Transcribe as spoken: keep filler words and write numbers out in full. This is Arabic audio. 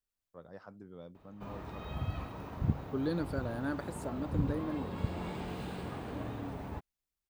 اي حد بيبقى بيتمنى ان هو يتفرج. كلنا فعلا يعني، انا بحس عامه دايما